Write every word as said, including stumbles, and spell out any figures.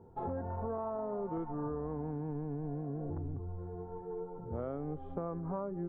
a crowded room, and somehow you